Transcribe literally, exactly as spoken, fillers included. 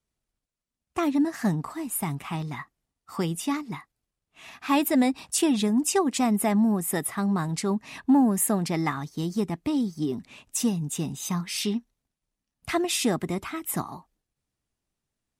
大人们很快散开了，回家了。孩子们却仍旧站在暮色苍茫中，目送着老爷爷的背影渐渐消失。他们舍不得他走。